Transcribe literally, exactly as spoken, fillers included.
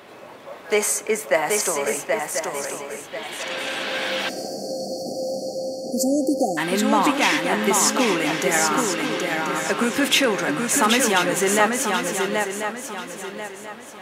This is their this story. Is their story. It all began, and it all began at this school in Deira. A group of children, some as young as eleven.